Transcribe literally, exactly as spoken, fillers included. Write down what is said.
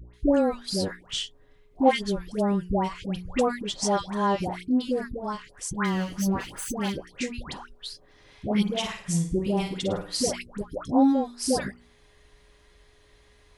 Thorough search. Heads were thrown back and torches held high that eager black's eyes might scan the treetops. And Jackson began to grow sick with almost certain